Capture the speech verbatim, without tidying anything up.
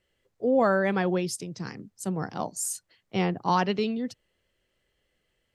Or am I wasting time somewhere else? And auditing your